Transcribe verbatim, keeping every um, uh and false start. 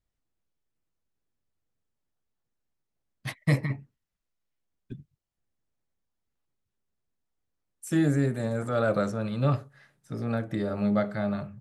Sí, sí, tienes toda la razón. Y no, eso es una actividad muy bacana.